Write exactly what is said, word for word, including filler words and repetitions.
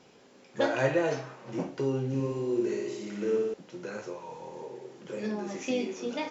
But Alia did told you that she love to dance or join the C C A or not